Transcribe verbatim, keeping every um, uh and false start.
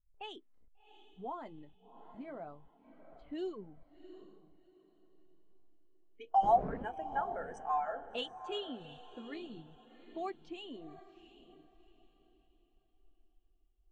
eight, one, zero, two. The all or nothing numbers are eighteen, three, fourteen,